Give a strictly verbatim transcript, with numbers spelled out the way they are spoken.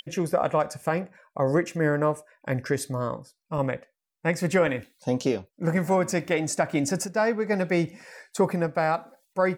Individuals that I'd like to thank are Rich Mironov and Chris Miles. Ahmed, thanks for joining. Thank you. Looking forward to getting stuck in. So today we're going to be talking about break